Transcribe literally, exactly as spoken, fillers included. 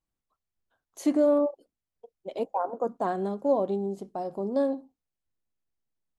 지금 애가 아무것도 안 하고 어린이집 말고는